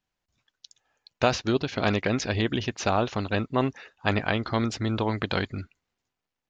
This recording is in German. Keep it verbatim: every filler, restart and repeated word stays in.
Das würde für eine ganz erhebliche Zahl von Rentnern eine Einkommensminderung bedeuten.